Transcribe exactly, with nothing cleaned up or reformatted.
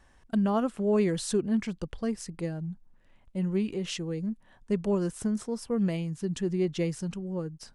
A knot of warriors soon entered the place again. In reissuing, they bore the senseless remains into the adjacent woods.